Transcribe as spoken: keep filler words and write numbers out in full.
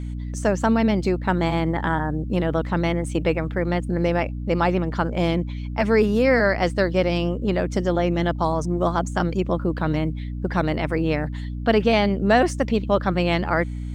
So some women do come in, um, you know, they'll come in and see big improvements, and then they might they might even come in every year as they're getting, you know, to delay menopause. And we'll have some people who come in who come in every year. But again, most of the people coming in are